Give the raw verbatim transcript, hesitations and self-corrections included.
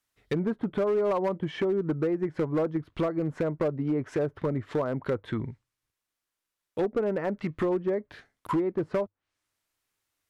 In this tutorial I want to show you the basics of Logic's plugin sampler D X S twenty-four M K two. Open an empty project, create a soft